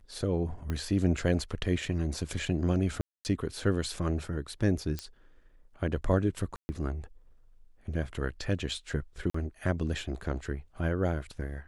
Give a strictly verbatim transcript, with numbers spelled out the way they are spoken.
So, receiving transportation and sufficient money from the Secret Service Fund for expenses, I departed for Cleveland, and after a Tejas trip through an abolition country, I arrived there.